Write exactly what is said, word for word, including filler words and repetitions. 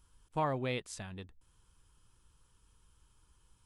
Far away it sounded.